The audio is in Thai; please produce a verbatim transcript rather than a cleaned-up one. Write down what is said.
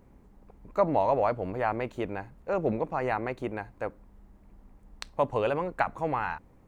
ก็หมอก็บอกให้ผมพยายามไม่คิดนะเออผมก็พยายามไม่คิดนะแต่พอเผลอแล้วมันก็กลับเข้ามา